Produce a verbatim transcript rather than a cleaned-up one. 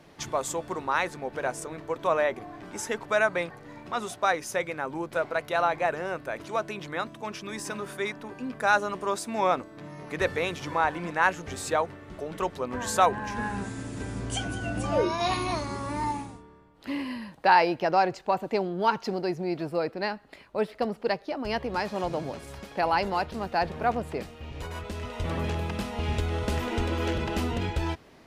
Passou por mais uma operação em Porto Alegre e se recupera bem, mas os pais seguem na luta para que ela garanta que o atendimento continue sendo feito em casa no próximo ano, o que depende de uma liminar judicial contra o plano de saúde. Tá aí, que a Dorothy possa ter um ótimo dois mil e dezoito, né? Hoje ficamos por aqui, amanhã tem mais Jornal do Almoço. Até lá e uma ótima tarde para você.